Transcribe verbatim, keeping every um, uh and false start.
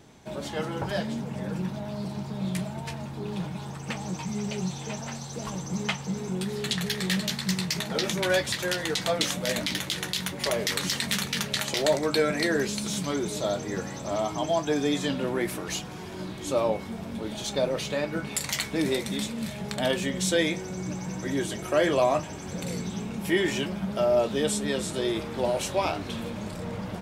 Let's go to the next one here. Those are exterior post band trailers. So what we're doing here is the smooth side here. Uh, I'm going to do these into reefers. So we've just got our standard doohickeys. As you can see, we're using Krylon Fusion. Uh, this is the gloss white.